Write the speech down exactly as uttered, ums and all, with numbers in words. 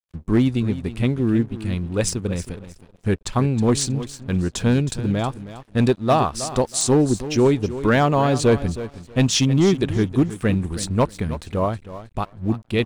The breathing of the kangaroo became less of an effort. Her tongue moistened and returned to the mouth, and at last Dot saw with joy the brown eyes open, and she knew that her good friend was not going to die, but would get